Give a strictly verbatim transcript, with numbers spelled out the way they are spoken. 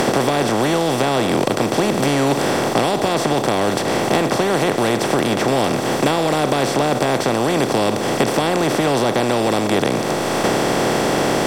provides real value, a complete view on all possible cards, and clear hit rates for each one. Now when I buy slab packs on Arena Club, it finally feels like I know what I'm getting.